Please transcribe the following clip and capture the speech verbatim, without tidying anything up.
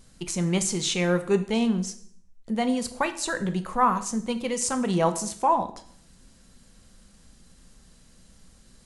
makes him miss his share of good things, and then he is quite certain to be cross and think it is somebody else's fault.